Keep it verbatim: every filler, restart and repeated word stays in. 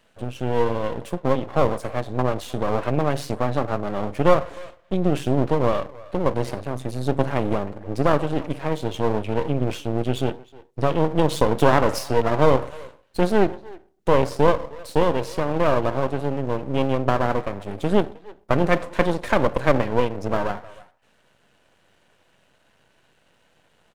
就是出国以后我才开始慢慢吃的，我还慢慢喜欢上他们了。我觉得印度食物跟我跟我的想象其实是不太一样的。你知道，就是一开始的时候，我觉得印度食物就是你知道用用手抓的吃，然后就是对所有所有的香料，然后就是那种黏黏巴巴的感觉，就是反正它它就是看着不太美味，你知道吧？